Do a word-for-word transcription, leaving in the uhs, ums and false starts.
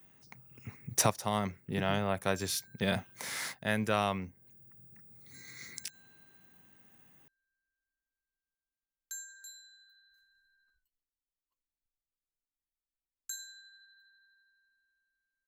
tough time, you know, like I just, yeah. And, um,